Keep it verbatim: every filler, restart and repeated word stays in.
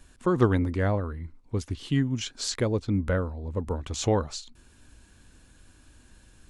Further in the gallery was the huge skeleton barrel of a brontosaurus.